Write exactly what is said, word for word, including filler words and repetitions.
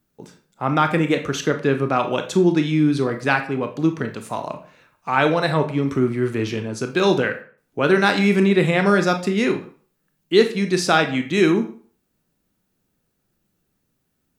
I'm not going to get prescriptive about what tool to use or exactly what blueprint to follow. I want to help you improve your vision as a builder. Whether or not you even need a hammer is up to you. If you decide you do,